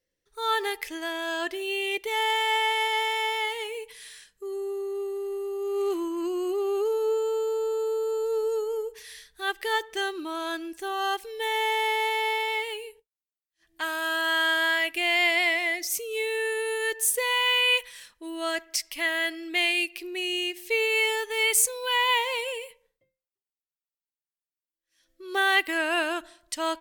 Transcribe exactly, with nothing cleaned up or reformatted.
on a cloudy day. Ooh, I've got the month of May. I guess you'd say, what can make me feel this way? My girl, talk